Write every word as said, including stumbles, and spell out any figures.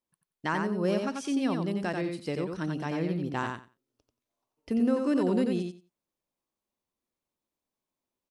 나는 왜 확신이 없는가를 주제로 강의가 열립니다. 등록은 오는